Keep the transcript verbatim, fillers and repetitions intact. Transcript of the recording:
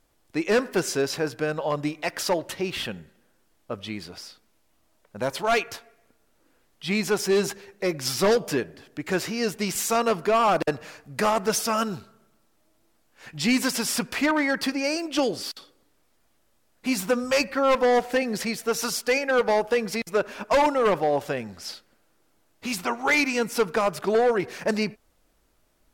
The emphasis has been on the exaltation of Jesus. And that's right. Jesus is exalted because he is the Son of God and God the Son. Jesus is superior to the angels. He's the maker of all things. He's the sustainer of all things. He's the owner of all things. He's the radiance of God's glory and the